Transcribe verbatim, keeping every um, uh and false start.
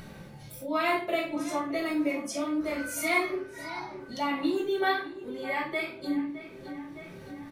Fue el precursor de la invención del cent, la mínima unidad de